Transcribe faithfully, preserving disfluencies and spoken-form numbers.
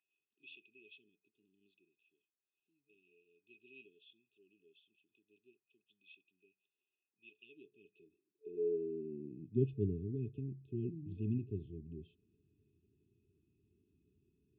bir şekilde yaşam hakkı tanımamız gerekiyor. Ee, gırgırıyla olsun, trollüyle olsun. Çünkü gırgır çok ciddi şekilde bir ev yaparken, e, göç balığı avlarken troll zemini kazıyor biliyorsun.